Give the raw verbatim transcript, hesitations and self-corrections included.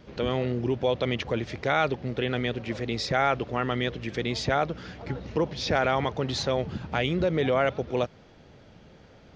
Então é um grupo altamente qualificado, com treinamento diferenciado, com armamento diferenciado, que propiciará uma condição ainda melhor à população.